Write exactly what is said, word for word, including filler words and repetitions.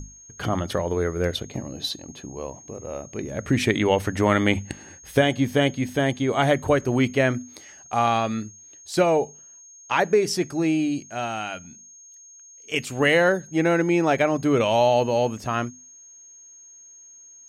the comments are all the way over there, so I can't really see them too well. But uh, but yeah, I appreciate you all for joining me. Thank you, thank you, thank you. I had quite the weekend. Um, so I basically, uh, it's rare, you know what I mean? Like I don't do it all all the time.